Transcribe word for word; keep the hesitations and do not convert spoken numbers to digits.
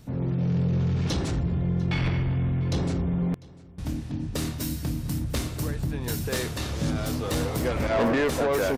Raced in your tape. Yeah, that's alright. We got an hour. And do your flow.